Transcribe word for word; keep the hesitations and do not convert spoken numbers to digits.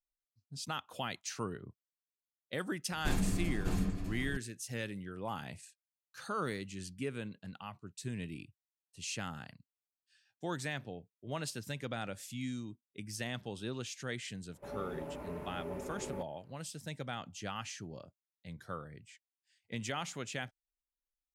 It's not quite true. Every time fear rears its head in your life, courage is given an opportunity to shine. For example, I want us to think about a few examples, illustrations of courage in the Bible. And first of all, I want us to think about Joshua and courage. In Joshua chapter